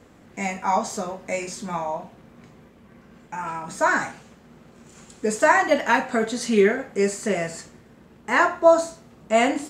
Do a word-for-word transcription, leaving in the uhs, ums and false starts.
and also a small um, sign. The sign that I purchased here, it says apples and